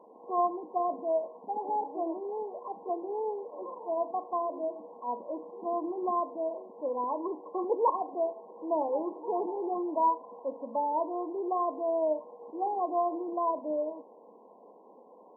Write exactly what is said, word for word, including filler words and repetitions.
बता दे चली अचली इसको बता दे अब इसको मिला दे तेरा मुझको मिला दे मैं इसको मिलूंगा एक बार मिला दे यार मिला दे।